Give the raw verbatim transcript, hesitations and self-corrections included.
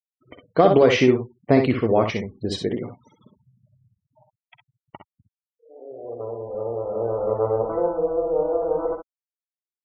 God bless you. Thank you for watching this video.